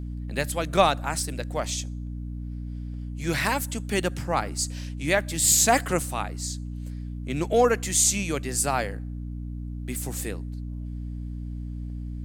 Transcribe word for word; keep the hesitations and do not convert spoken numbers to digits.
And that's why God asked him that question. You have to pay the price. You have to sacrifice in order to see your desire be fulfilled.